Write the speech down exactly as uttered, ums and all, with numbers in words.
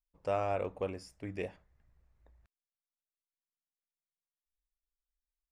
o cuál es tu idea?